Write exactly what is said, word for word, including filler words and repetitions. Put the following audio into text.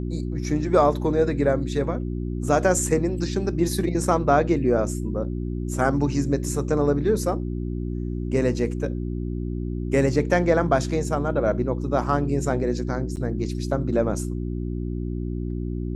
üçüncü bir alt konuya da giren bir şey var. Zaten senin dışında bir sürü insan daha geliyor aslında. Sen bu hizmeti satın alabiliyorsan gelecekte. Gelecekten gelen başka insanlar da var. Bir noktada hangi insan gelecekten hangisinden geçmişten bilemezsin.